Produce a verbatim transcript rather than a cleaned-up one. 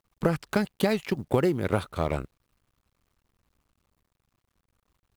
پرٮ۪تھ کانٛہہ کیازِ چھُ گۅڈے مےٚ راہ کھاران؟